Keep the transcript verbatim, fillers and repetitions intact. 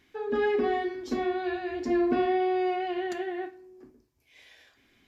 I venture to live.